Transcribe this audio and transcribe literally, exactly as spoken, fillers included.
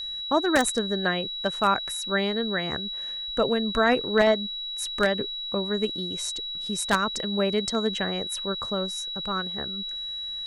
All the rest of the night the fox ran and ran, but when bright red spread over the east, he stopped and waited till the giants were close upon him.